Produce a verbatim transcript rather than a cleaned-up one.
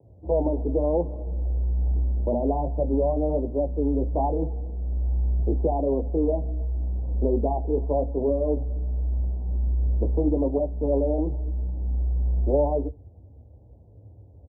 Four months ago, when I last had the honor of addressing this body, the shadow of fear lay darkly across the world. The freedom of West Berlin was